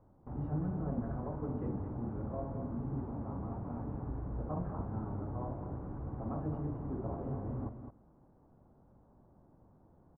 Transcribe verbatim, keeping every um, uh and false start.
ดิฉันมั่นใจนะครับว่าคนเก่งในกลุ่มแล้วก็คนที่มีความสามารถได้จะต้องหางานแล้วก็สามารถใช้ชีวิตที่อยู่ต่อได้อย่างแน่นอน